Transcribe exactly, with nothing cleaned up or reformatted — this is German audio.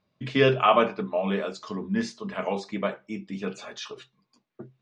Umgekehrt arbeitete Morley als Kolumnist und Herausgeber etlicher Zeitschriften.